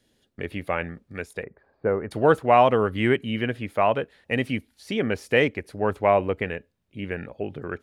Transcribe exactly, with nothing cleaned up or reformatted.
if you find mistakes. So it's worthwhile to review it even if you filed it. And if you see a mistake, it's worthwhile looking at even older